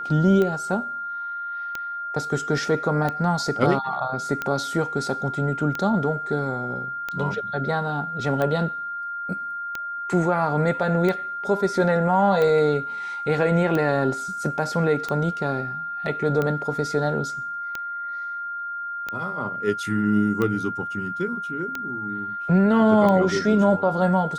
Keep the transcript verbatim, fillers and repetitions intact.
lié à ça? Parce que ce que je fais comme maintenant, c'est Ah oui? pas, c'est pas sûr que ça continue tout le temps. Donc, euh, donc Non. j'aimerais bien, j'aimerais bien pouvoir m'épanouir professionnellement et, et réunir les- cette passion de l'électronique euh, avec le domaine professionnel aussi. Ah, et tu vois des opportunités où tu es ou, ou t'es pas Non, où je regardé suis, non, pas forcément? vraiment, parce